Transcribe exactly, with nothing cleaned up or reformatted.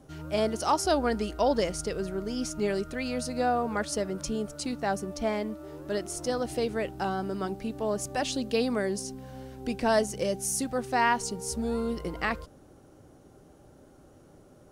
And it's also one of the oldest. It was released nearly three years ago, March seventeenth, two thousand ten, but it's still a favorite um, among people, especially gamers, because it's super fast and smooth and accurate.